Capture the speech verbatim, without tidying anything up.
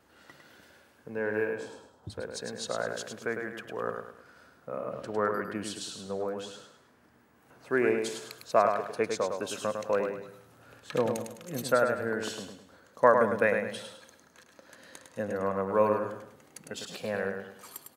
And there it is. So that's inside. It's configured to where uh, to where it reduces some noise. three eighths socket takes off this front plate. So inside of here is some carbon banks, and they're on a rotor. There's a canter.